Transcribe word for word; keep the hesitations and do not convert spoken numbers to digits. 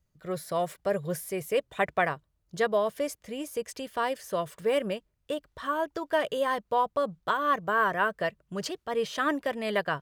Microsoft पर गुस्से से फट पड़ा जब ऑफ़िस तीन सौ पैंसठ सॉफ़्टवेयर में एक फालतू का ए आई पॉपअप बार बार आकर मुझे परेशान करने लगा।